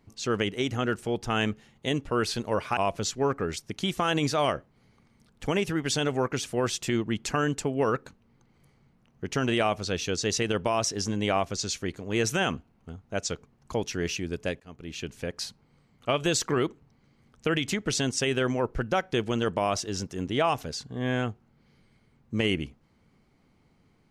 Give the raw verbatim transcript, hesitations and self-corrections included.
surveyed eight hundred full-time, in-person, or high office workers. The key findings are twenty-three percent of workers forced to return to work, return to the office, I should say, say their boss isn't in the office as frequently as them. Well, that's a culture issue that that company should fix. Of this group, thirty-two percent say they're more productive when their boss isn't in the office. Yeah, maybe.